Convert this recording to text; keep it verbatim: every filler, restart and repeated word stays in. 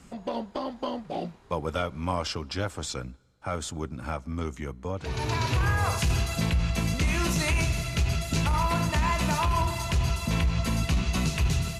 But without Marshall Jefferson, House wouldn't have Move Your Body.